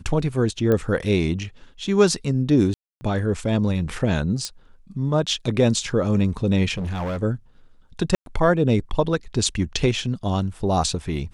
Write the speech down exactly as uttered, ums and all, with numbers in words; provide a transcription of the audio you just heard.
twenty-first year of her age, she was induced by her family and friends, much against her own inclination, however, to take part in a public disputation on philosophy,